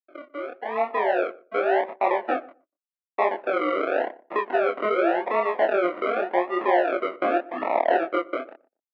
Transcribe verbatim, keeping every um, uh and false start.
porque